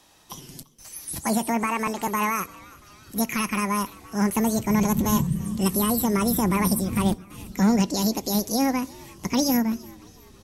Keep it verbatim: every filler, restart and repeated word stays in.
पैसे तोड़ बारह मारने के बड़वा देख खड़ा खड़ा है वो हम समझ गए कोनो लगत है लतियाई से मारी से बड़वा खींच खा ले कहूं घटिया ही कतिया ही के होगा पकड़ी के होगा।